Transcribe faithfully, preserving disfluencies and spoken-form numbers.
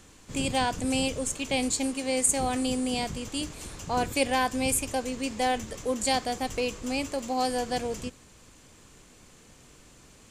थी, रात में उसकी टेंशन की वजह से और नींद नहीं आती थी, और फिर रात में इसे कभी भी दर्द उठ जाता था पेट में तो बहुत ज़्यादा रोती।